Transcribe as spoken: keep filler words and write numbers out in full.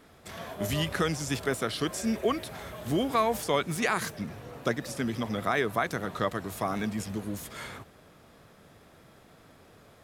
Wie können Sie sich besser schützen und worauf sollten Sie achten? Da gibt es nämlich noch eine Reihe weiterer Körpergefahren in diesem Beruf.